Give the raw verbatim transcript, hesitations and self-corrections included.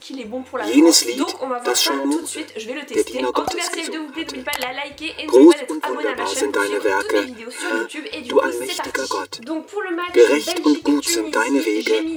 qu'il est bon pour la peau. Donc on va voir ça tout de suite, je vais le tester. En tout cas si la vidéo vous plaît, n'oubliez pas de la liker et n'oubliez pas d'être abonné à ma chaîne pour suivre toutes mes vidéos sur YouTube. Et du coup c'est parti. Donc pour le MAC, Belgique, Tunisie, j'ai mis